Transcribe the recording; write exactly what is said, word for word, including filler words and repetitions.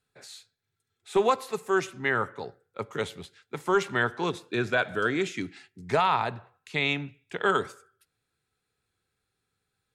So what's the first miracle of Christmas? The first miracle is, is that very issue. God came to earth.